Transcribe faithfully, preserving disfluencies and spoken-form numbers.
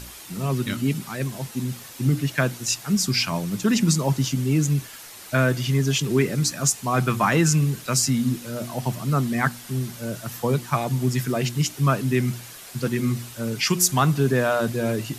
Also die ja. geben einem auch die, die Möglichkeit, sich anzuschauen. Natürlich müssen auch die Chinesen, äh, die chinesischen O E Ms erstmal beweisen, dass sie äh, auch auf anderen Märkten äh, Erfolg haben, wo sie vielleicht nicht immer in dem unter dem äh, Schutzmantel der, der